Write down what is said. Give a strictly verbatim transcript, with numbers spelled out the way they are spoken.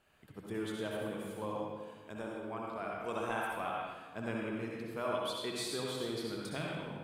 But there's definitely a flow, and then the one clap, or the half clap, and then when it develops, it still stays in the tempo,